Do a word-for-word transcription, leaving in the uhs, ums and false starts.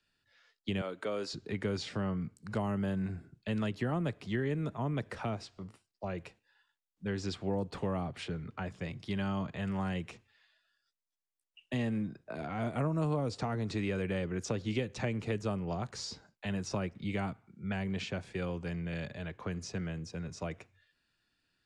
you know, it goes it goes from Garmin, and like you're on the you're in on the cusp of like there's this world tour option, I think, you know, and like and I, I don't know who I was talking to the other day, but it's like you get ten kids on Lux, and it's like you got Magnus Sheffield and uh, and a Quinn Simmons, and it's like